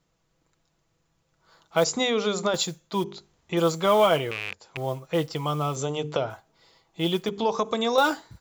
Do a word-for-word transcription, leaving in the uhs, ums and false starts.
А с ней уже, значит, тут и разговаривает. Вон этим она занята. Или ты плохо поняла?